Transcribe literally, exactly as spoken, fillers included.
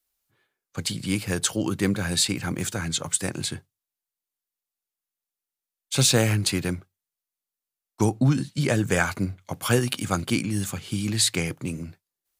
fordi de ikke havde troet dem, der havde set ham efter hans opstandelse. Så sagde han til dem: Gå ud i alverden og prædik evangeliet for hele skabningen.